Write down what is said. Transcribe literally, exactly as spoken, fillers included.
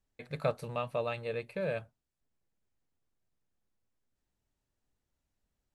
Sürekli katılman falan gerekiyor ya.